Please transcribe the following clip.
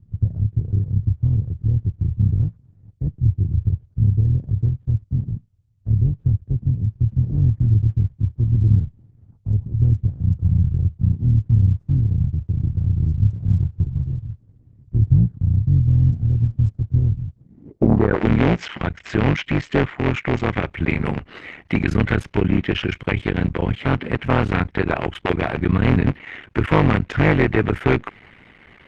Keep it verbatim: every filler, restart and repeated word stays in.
der Unionsfraktion stieß der Vorstoß auf Ablehnung. Die gesundheitspolitische Sprecherin Borchardt etwa sagte der Augsburger Allgemeinen, bevor man Teile der Bevölkerung